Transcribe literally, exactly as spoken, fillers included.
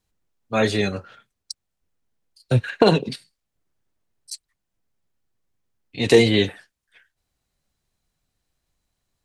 Imagino. Entendi.